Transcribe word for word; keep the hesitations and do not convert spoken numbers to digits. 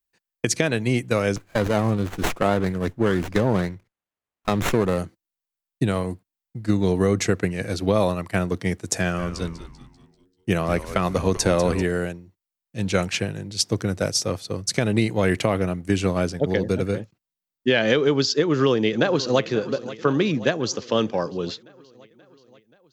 it's kind of neat though, as as Alan is describing like where he's going. I'm sort of, you know, Google road tripping it as well, and I'm kind of looking at the towns and, you know, like found the hotel here in, in Junction and just looking at that stuff. So it's kind of neat while you're talking. I'm visualizing okay, a little bit okay. of it. Yeah, it, it was it was really neat, and that was like for me that was the fun part was